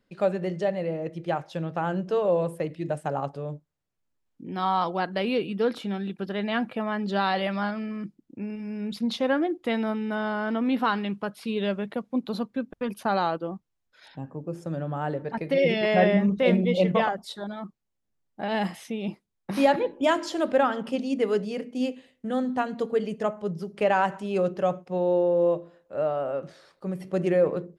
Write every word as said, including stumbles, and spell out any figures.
cose del genere ti piacciono tanto o sei più da salato? No, guarda, io i dolci non li potrei neanche mangiare, ma mm, mm, sinceramente non, non mi fanno impazzire perché appunto so più per il salato. Ecco, questo meno male, A perché così la te, te rinuncia in- invece in- piacciono? Eh, sì. Sì, a me piacciono, però anche lì devo dirti non tanto quelli troppo zuccherati o troppo, eh, come si può dire,